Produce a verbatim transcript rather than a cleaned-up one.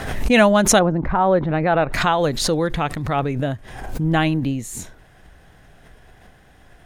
you know, once I was in college and I got out of college, so we're talking probably the nineties.